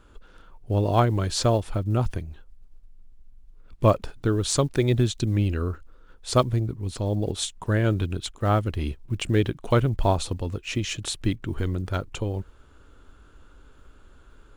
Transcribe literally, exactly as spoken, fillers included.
while I myself have nothing. But there was something in his demeanor, something that was almost grand in its gravity, which made it quite impossible that she should speak to him in that tone.